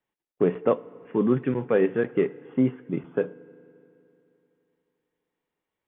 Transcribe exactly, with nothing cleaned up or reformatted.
Questo fu l'ultimo paese che si iscrisse.